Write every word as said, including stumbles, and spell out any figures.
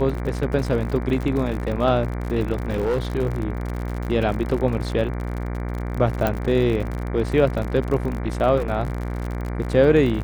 ese pensamiento crítico en el tema de los negocios y, y el ámbito comercial bastante, pues sí, bastante profundizado y nada, qué chévere. Y